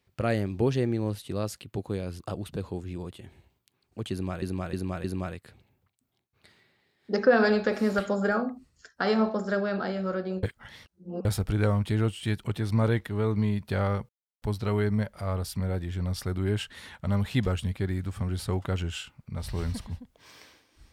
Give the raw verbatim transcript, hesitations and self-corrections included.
Prajem Božej milosti, lásky, pokoja a úspechov v živote. Otec Marek, Marek, Marek, Marek. Ďakujem veľmi pekne za pozdrav. A jeho pozdravujem aj jeho rodinku. Ja sa pridávam tiež, otec Marek, veľmi ťa pozdravujeme a sme radi, že nás sleduješ a nám chýbaš niekedy, dúfam, že sa ukážeš na Slovensku.